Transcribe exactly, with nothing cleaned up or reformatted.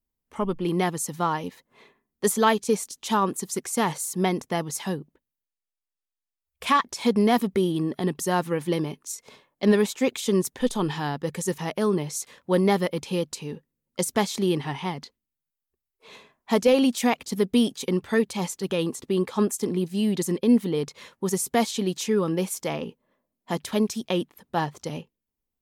probably never survive. The slightest chance of success meant there was hope. Kat had never been an observer of limits, and the restrictions put on her because of her illness were never adhered to, especially in her head. Her daily trek to the beach in protest against being constantly viewed as an invalid was especially true on this day, her twenty-eighth birthday.